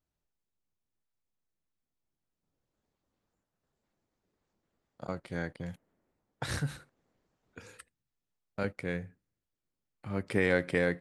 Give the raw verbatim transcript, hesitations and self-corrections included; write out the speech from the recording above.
Ok, ok. Ok. Ok, ok, ok.